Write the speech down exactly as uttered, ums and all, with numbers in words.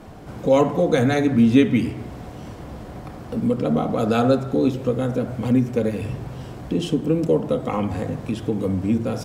court को कहना है कि बीजेपी, मतलब आप अदालत को इस प्रकार से अपमानित करें, तो ये सुप्रीम कोर्ट का काम है कि इसको गंभीरता से